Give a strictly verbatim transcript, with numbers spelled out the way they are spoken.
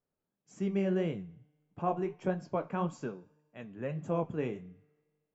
Simei Lane Public Transport Council and Lentor Plain